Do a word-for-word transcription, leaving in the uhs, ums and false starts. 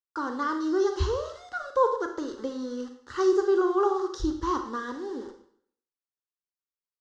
ก่อนหน้านี้ก็ยังเห็นทำตัวปกติดีใครจะไปรู้หรอกคิดแบบนั้น